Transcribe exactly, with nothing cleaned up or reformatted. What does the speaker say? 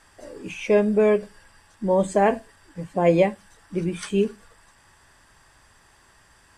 Schoenberg, Mozart, de Falla, Debussy.